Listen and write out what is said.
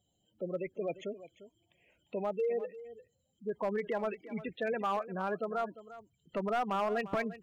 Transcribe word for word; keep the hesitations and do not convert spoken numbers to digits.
তোমরা দেখতে পাচ্ছ। তোমাদের যে কমিউনিটি আমার ইউটিউব চ্যানেলে না হলে তোমরা তোমরা মা অনলাইন পয়েন্ট